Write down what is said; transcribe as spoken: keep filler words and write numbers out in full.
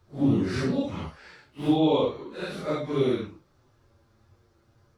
куры животных, то это как бы